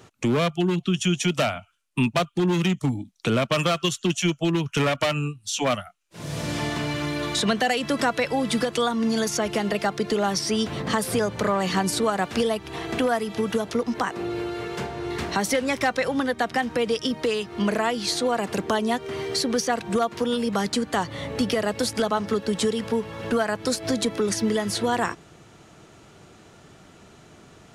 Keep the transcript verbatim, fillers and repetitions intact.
dua puluh tujuh juta empat puluh ribu delapan ratus tujuh puluh delapan suara. Sementara itu, K P U juga telah menyelesaikan rekapitulasi hasil perolehan suara Pileg dua ribu dua puluh empat. Hasilnya K P U menetapkan P D I P meraih suara terbanyak sebesar dua puluh lima juta tiga ratus delapan puluh tujuh ribu dua ratus tujuh puluh sembilan suara.